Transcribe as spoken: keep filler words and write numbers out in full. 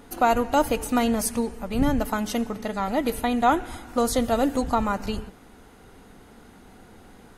square root of x minus two அப்படினா அந்த function கொடுத்திருக்காங்க defined on closed interval two comma three